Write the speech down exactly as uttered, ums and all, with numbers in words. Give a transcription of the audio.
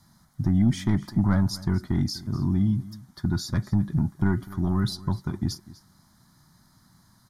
The U-shaped grand staircase lead to the second and third floors of the estate.